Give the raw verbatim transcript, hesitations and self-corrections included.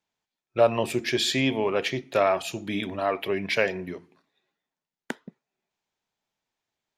L'anno successivo la città subì un altro incendio.